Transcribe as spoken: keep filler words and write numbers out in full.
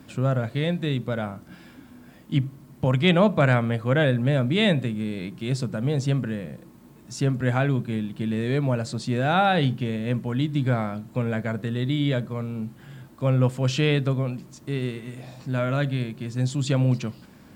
ayudar a la gente y para... Y, ¿por qué no? Para mejorar el medio ambiente, que, que eso también siempre, siempre es algo que, que le debemos a la sociedad y que en política, con la cartelería, con, con los folletos, con, eh, la verdad que, que se ensucia mucho.